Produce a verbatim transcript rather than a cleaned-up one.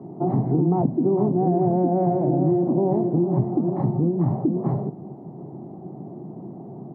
مظلومه میخوام